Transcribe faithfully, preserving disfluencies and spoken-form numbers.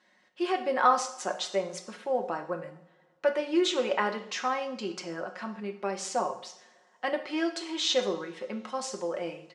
He had been asked such things before by women, but they usually added trying detail accompanied by sobs, and appealed to his chivalry for impossible aid.